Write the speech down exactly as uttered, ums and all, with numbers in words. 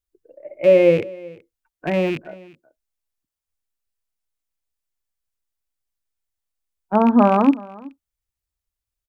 É, é, aham.